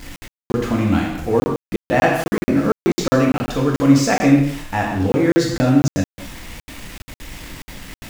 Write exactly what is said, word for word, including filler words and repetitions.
October twenty-ninth, or get ad-free and early starting October twenty-second at Lawyers Guns and